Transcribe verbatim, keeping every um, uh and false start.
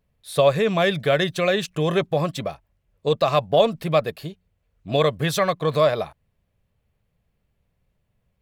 ଶହେ ମାଇଲ ଗାଡ଼ି ଚଳାଇ ଷ୍ଟୋରରେ ପହଞ୍ଚିବା ଓ ତାହା ବନ୍ଦ ଥିବା ଦେଖି ମୋର ଭୀଷଣ କ୍ରୋଧ ହେଲା।